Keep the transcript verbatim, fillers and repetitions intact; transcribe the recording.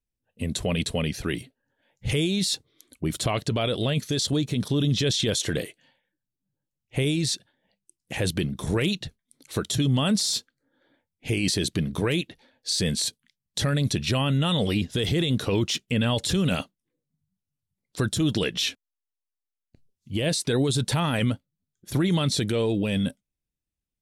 in twenty twenty-three. Haze, we've talked about at length this week, including just yesterday. Haze has been great for two months. Haze has been great since turning to John Nunnally, the hitting coach in Altoona, for tutelage. Yes, there was a time three months ago when